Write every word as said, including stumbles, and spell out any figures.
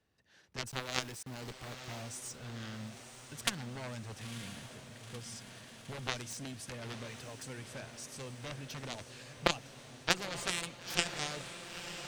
That's how I listen to all the podcasts. Um, it's kind of more entertaining, I think, because nobody sleeps there, everybody talks very fast. So definitely check it out. But as I was saying, check out